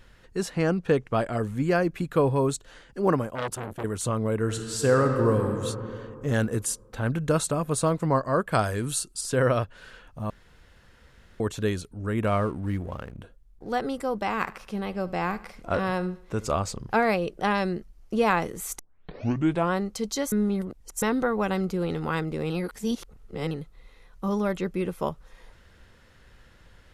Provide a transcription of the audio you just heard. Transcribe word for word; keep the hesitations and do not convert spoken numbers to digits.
is handpicked by our V I P co-host and one of my all-time favorite songwriters, Sarah Groves. And it's time to dust off a song from our archives, Sarah, uh, for today's Radar Rewind. Let me go back. Can I go back? Uh, um, that's awesome. All right. Um, yeah. Put it on to just remember what I'm doing and why I'm doing it. And, oh, Lord, you're beautiful.